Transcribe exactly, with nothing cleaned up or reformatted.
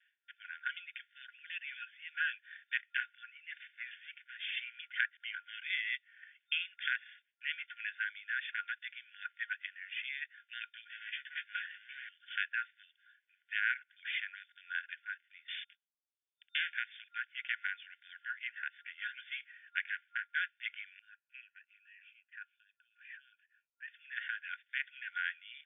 بکنم. همینه که فرمول ریاضی من به قوانین فیزیک و شیمی تطبیق داره، این پس نمیتونه زمینش فقط بگیم ماده و انرژی، ماده و فیزیک و هدف و درک و شناخت و معرفت نیست. این پس صحبتیه که منظور باربر این هست که یه روزی اگر فقط بگیم ماده و انرژی تصادف شد بدون هدف بدون معنی،